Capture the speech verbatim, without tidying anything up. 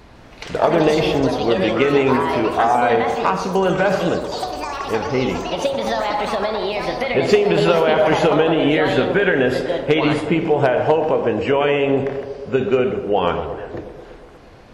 The other nations were beginning to eye possible investments in Haiti. It seemed as though after so many years of bitterness, it seemed as though after so many years of bitterness, Haiti's people had hope of enjoying the good wine.